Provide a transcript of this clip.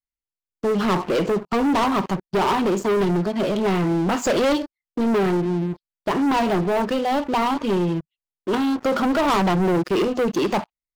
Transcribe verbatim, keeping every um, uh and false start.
tôi học để tôi phấn đấu học thật giỏi để sau này mình có thể làm bác sĩ ấy. Nhưng mà chẳng may là vô cái lớp đó thì nó tôi không có hòa đồng được, kiểu tôi chỉ tập